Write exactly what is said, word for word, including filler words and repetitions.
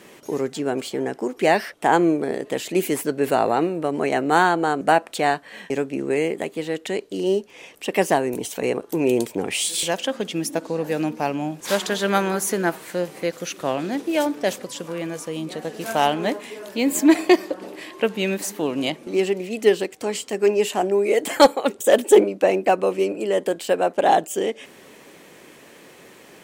Urodziłam się na Kurpiach, tam te szlify zdobywałam, bo moja mama, babcia robiły takie rzeczy i przekazały mi swoje umiejętności. Zawsze chodzimy z taką robioną palmą, zwłaszcza, że mam syna w wieku szkolnym i on też potrzebuje na zajęcia takiej palmy, więc my robimy wspólnie. Jeżeli widzę, że ktoś tego nie szanuje, to serce mi pęka, bo wiem, ile to trzeba pracy.